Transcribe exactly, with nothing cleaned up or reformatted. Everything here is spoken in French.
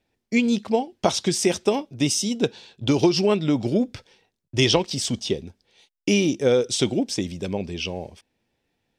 uniquement parce que certains décident de rejoindre le groupe des gens qui soutiennent. Et euh, ce groupe, c'est évidemment des gens